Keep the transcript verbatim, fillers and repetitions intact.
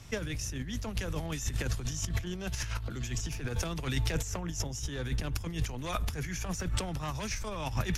avec ses huit encadrants et ses quatre disciplines. L'objectif est d'atteindre les quatre cents licenciés avec un premier tournoi prévu fin septembre à Rochefort. Et